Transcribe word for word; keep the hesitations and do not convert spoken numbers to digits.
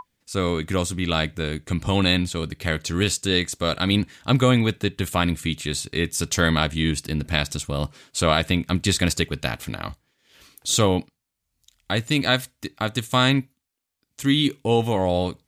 So it could also be like the components or the characteristics. But I mean, I'm going with the defining features. It's a term I've used in the past as well. So I think I'm just going to stick with that for now. So I think I've I've defined three overall